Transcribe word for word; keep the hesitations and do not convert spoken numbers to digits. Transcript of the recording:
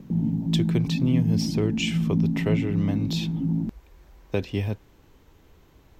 To continue his search for the treasure meant that he had